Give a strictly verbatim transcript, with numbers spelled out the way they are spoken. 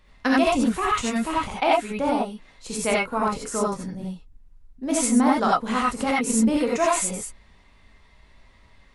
I'm getting fatter and fatter every day, she said quite exultantly. Missus Medlock will have to get me some bigger dresses.